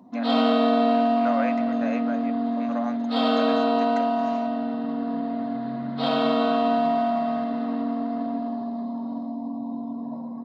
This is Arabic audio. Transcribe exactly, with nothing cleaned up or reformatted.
يعني النوعية دي من اللعيبة هي بتكون روعة عندكم مختلف في الدكة.